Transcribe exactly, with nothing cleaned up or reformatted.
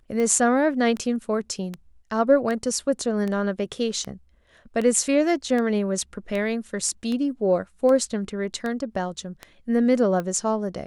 In the summer of nineteen fourteen, Albert went to Switzerland on a vacation, but his fear that Germany was preparing for speedy war forced him to return to Belgium in the middle of his holiday.